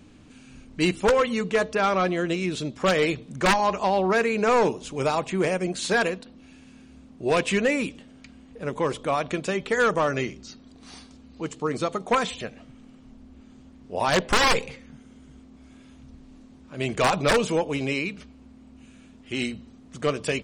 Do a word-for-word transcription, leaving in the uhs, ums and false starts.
Before you get down on your knees and pray, God already knows, without you having said it, what you need. And of course, God can take care of our needs. Which brings up a question. Why pray? I mean, God knows what we need. He's going to take